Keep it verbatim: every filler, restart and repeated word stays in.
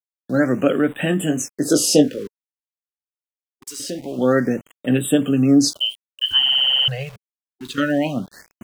whatever. But repentance, it's a simple, it's a simple word, that, and it simply means to turn around.